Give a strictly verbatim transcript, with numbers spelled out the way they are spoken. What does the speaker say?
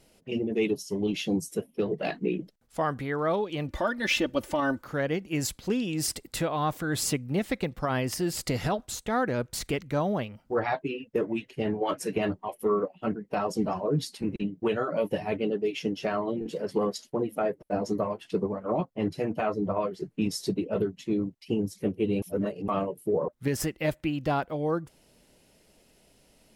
innovative solutions to fill that need. Farm Bureau, in partnership with Farm Credit, is pleased to offer significant prizes to help startups get going. We're happy that we can once again offer one hundred thousand dollars to the winner of the Ag Innovation Challenge, as well as twenty-five thousand dollars to the runner-up and ten thousand dollars apiece to the other two teams competing in the Final Four. Visit F B dot org.